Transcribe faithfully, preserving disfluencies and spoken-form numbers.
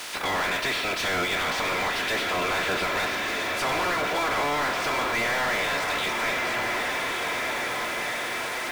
or in addition to, you know, some of the more traditional measures of risk. So I'm wondering, what are some of the areas that you think